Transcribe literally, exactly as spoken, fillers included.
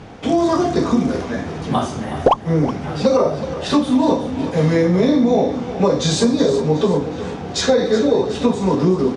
遠ざかってくんだよね。きますね。うん、だから一つの エムエムエー も、まあ、実践には最も近いけど一つのルール